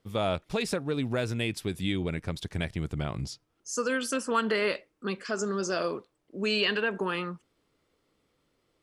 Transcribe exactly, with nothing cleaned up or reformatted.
of uh, place that really resonates with you when it comes to connecting with the mountains? So there's this one day my cousin was out. We ended up going